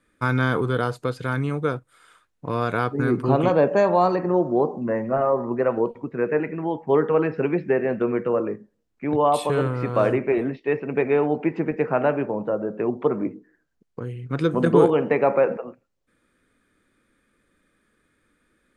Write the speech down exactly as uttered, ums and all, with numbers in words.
खाना उधर आसपास रहा नहीं होगा, और आपने नहीं, भूख। खाना रहता है वहां, लेकिन वो बहुत महंगा और वगैरह बहुत कुछ रहता है। लेकिन वो फोर्ट वाले सर्विस दे रहे हैं जोमेटो वाले, कि वो आप अच्छा, अगर किसी पहाड़ी पे हिल स्टेशन पे गए हो, वो पीछे पीछे खाना भी पहुंचा देते हैं ऊपर भी। वही मतलब वो देखो। दो घंटे का पैदल।